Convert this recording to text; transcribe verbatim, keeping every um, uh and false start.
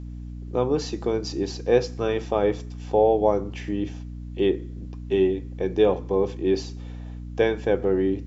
Number Sequence is S nine five four one three eight A and date of birth is ten February